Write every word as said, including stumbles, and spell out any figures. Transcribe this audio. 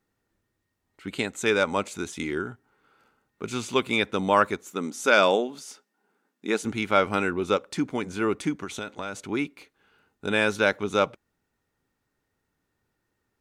which we can't say that much this year. But just looking at the markets themselves, the S and P five hundred was up two point zero two percent last week. The NASDAQ was up